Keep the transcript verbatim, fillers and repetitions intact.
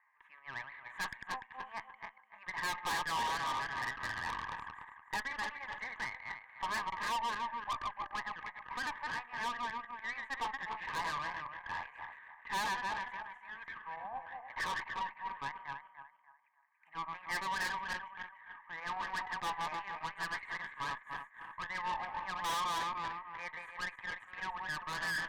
Some people can't even have five dollars on their everybody is different. How, how, how, when a finding out you're curious about the child, guys, child has a huge role in how to talk to money. You know, everyone else where they only went to Bali once every six months, or they were only allowed, they had to get a meal with their brother